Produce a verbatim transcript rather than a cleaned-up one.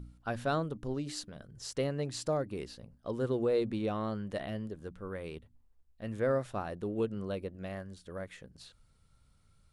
I found a policeman standing stargazing a little way beyond the end of the parade, and verified the wooden-legged man's directions.